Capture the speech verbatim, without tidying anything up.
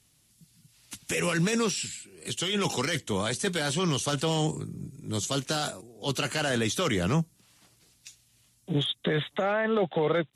pero al menos estoy en lo correcto. A este pedazo nos falta, nos falta otra cara de la historia, ¿no? Usted está en lo correcto.